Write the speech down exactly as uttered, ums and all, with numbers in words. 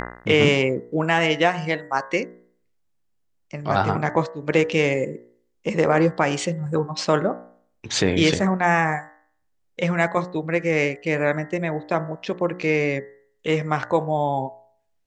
Ujú. Eh, una de ellas es el mate. El mate es una Ajá. costumbre que es de varios países, no es de uno solo. Sí, Y esa es sí. una, es una costumbre que, que realmente me gusta mucho porque es más como